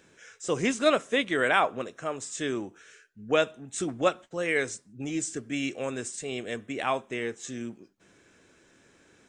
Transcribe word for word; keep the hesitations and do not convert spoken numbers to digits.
So he's going to figure it out when it comes to what to what players needs to be on this team and be out there to